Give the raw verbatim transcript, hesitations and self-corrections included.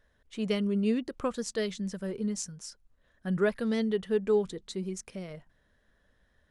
She then renewed the protestations of her innocence, and recommended her daughter to his care.